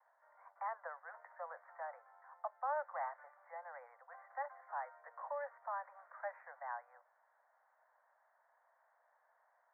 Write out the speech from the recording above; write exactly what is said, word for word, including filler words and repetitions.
And the root fillet study. A bar graph is generated which specifies the corresponding pressure value.